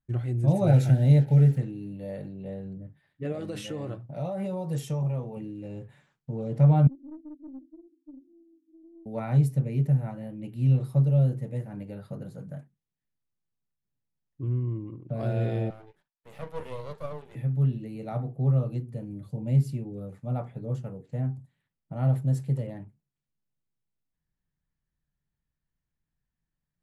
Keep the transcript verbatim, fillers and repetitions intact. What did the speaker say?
يروح ينزل هو عشان سباحة. هي كرة ال ال ال دي اللي واخدة ال- الشهرة. اه هي واخدة الشهرة وال وطبعا وعايز تبيتها على النجيلة الخضراء تبيت على النجيلة الخضراء صدقني. امم ف آه، بيحبوا الرياضات أوي، بيحبوا اللي يلعبوا كورة جدا خماسي وفي ملعب حداشر وبتاع. أنا أعرف ناس كده يعني.